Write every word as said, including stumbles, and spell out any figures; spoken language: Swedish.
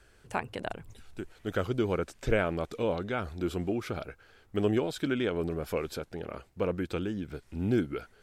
tanke där. Du, nu kanske du har ett tränat öga, du som bor så här. Men om jag skulle leva under de här förutsättningarna, bara byta liv nu,